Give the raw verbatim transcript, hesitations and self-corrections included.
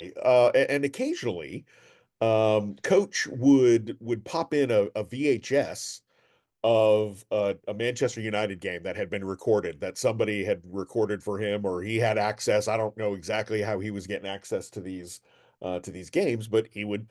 Uh, a- and occasionally, um, Coach would would pop in a, a V H S of a, a Manchester United game that had been recorded, that somebody had recorded for him, or he had access. I don't know exactly how he was getting access to these uh, to these games, but he would